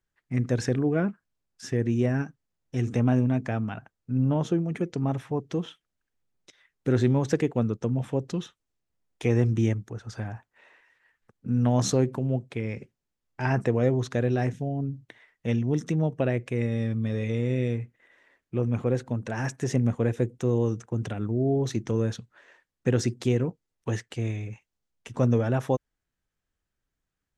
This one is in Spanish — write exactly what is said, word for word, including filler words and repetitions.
En tercer lugar, sería el tema de una cámara. No soy mucho de tomar fotos, pero sí me gusta que cuando tomo fotos queden bien, pues, o sea, no soy como que, ah, te voy a buscar el iPhone, el último para que me dé los mejores contrastes, el mejor efecto contra luz y todo eso. Pero si quiero, pues que, que cuando vea la foto